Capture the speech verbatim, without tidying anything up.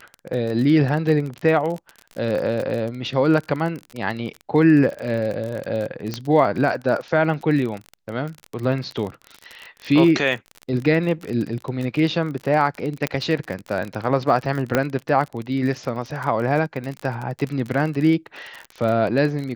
آه، ليه الهاندلنج بتاعه. آه، آه، مش هقول لك كمان يعني كل آه، آه، اسبوع، لا ده فعلا كل يوم. تمام، اونلاين ستور. في اوكي الجانب الكوميونيكيشن بتاعك انت كشركه، انت انت خلاص بقى هتعمل براند بتاعك، ودي لسه نصيحه اقولها لك، ان انت هتبني براند ليك، فلازم